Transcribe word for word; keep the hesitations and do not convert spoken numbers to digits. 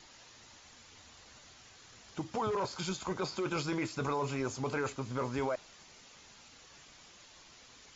Тупой урод, скажи, сколько стоит ежемесячное приложение смотрешка Сбердевайс?